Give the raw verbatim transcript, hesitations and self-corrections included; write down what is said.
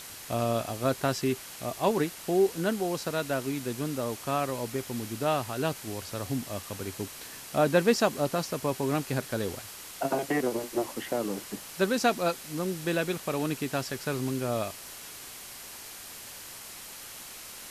هغه تاسې اورئ، خو نن به ورسره د هغوی د ژوند او کار او بیا په موجوده حالاتو ورسره هم خبرې کوو. درویش صاحب تاسو ته په پروګرام کې هر کلی وایي. ډېره مننه، خوشحاله اوسئ. درویش صاحب زموږ بېلابېل خپرونې کې تاسو اکثر زموږ